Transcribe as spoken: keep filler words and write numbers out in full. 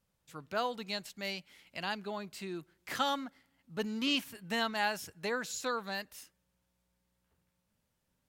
rebelled against me, and I'm going to come beneath them as their servant